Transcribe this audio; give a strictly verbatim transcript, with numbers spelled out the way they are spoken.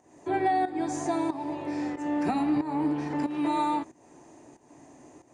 I love your song, so come on, come on.